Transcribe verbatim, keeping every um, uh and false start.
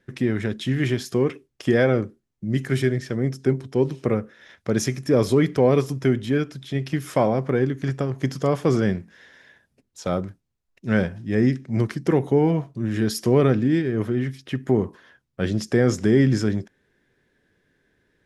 Porque eu já tive gestor que era microgerenciamento o tempo todo para parecia que às oito horas do teu dia tu tinha que falar para ele o que ele tava, o que tu tava fazendo, sabe? É, e aí no que trocou o gestor ali, eu vejo que tipo, a gente tem as dailies, a gente